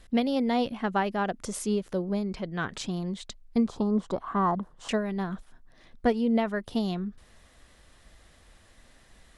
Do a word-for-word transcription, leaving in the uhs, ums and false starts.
Many a night have I got up to see if the wind had not changed, and changed it had, sure enough, but you never came.